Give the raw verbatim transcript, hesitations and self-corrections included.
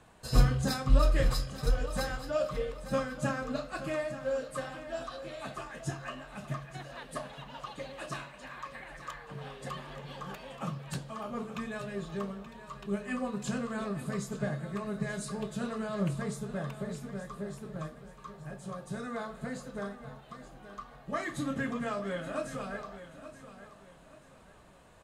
Third time looking, third time looking, third time looking, third time looking, third time looking. I'm going to do that, ladies and gentlemen. We're going to everyone to turn around and face the back. If you're on a dance floor, turn around and face the back, face the back, face the back. That's right, turn around, face the back. Wave to the people down there, that's right.